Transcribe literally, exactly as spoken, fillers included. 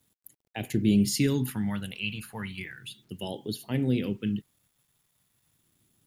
After being sealed for more than eighty-four years, the vault was finally opened.